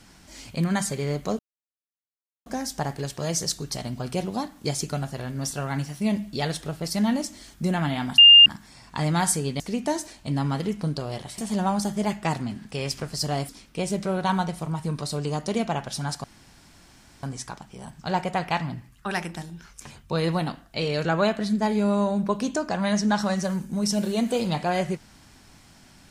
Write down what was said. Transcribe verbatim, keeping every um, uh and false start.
en una serie de podcasts para que los podáis escuchar en cualquier lugar y así conocer a nuestra organización y a los profesionales de una manera más cercana. Además, seguir escritas en down madrid punto org. Esta se la vamos a hacer a Carmen, que es profesora de que es el programa de formación posobligatoria para personas con con discapacidad. Hola, ¿qué tal, Carmen? Hola, ¿qué tal? Pues bueno, eh, os la voy a presentar yo un poquito. Carmen es una joven son, muy sonriente y me acaba de decir